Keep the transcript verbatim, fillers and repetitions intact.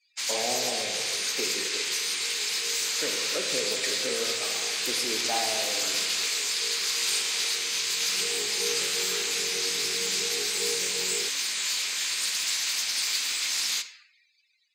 哦，对对对，对，而且我觉得呃，就是在